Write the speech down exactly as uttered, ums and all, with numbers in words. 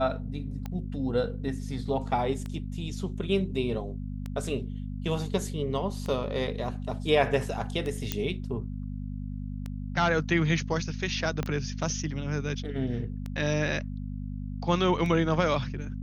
de, de cultura desses locais que te surpreenderam? Assim, que você fica assim, nossa, é, aqui, é desse, aqui é desse jeito? Cara, eu tenho resposta fechada pra isso, facílimo, na verdade. Hum. É, quando eu, eu morei em Nova York, né?